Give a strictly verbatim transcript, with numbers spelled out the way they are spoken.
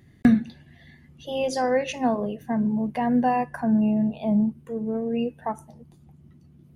He is originally from Mugamba Commune in Bururi Province.